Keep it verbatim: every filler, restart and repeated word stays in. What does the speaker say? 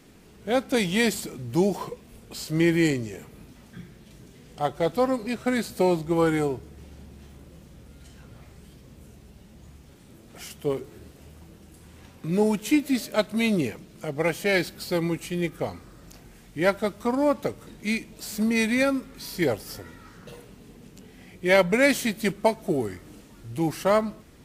Это есть дух смирения, о котором и Христос говорил, что научитесь от меня, обращаясь к своим ученикам, я как кроток и смирен сердцем, и обрящите покой душам